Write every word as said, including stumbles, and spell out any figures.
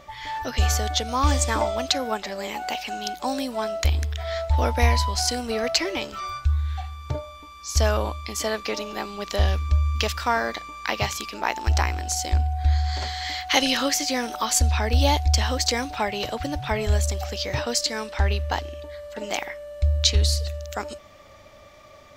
Okay, so Jamal is now a winter wonderland that can mean only one thing. Polar bears will soon be returning. So instead of giving them with a gift card, I guess you can buy them with diamonds soon. Have you hosted your own awesome party yet? To host your own party, open the party list and click your Host Your Own Party button. From there, choose from